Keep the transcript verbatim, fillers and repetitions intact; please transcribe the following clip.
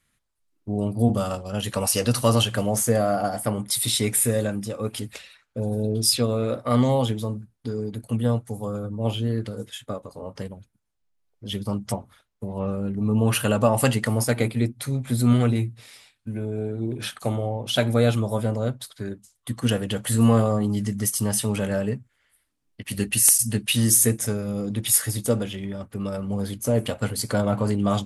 Où en gros, bah voilà, j'ai commencé il y a deux trois ans, j'ai commencé à, à faire mon petit fichier Excel, à me dire, OK, euh, sur euh, un an, j'ai besoin de, de combien pour euh, manger, de- je sais pas, par exemple en Thaïlande, j'ai besoin de temps. Pour euh, le moment où je serai là-bas, en fait, j'ai commencé à calculer tout, plus ou moins les, le, comment chaque voyage me reviendrait, parce que du coup, j'avais déjà plus ou moins une idée de destination où j'allais aller. Et puis depuis, depuis cette, euh, depuis ce résultat, bah, j'ai eu un peu ma- mon résultat. Et puis après, je me suis quand même accordé une marge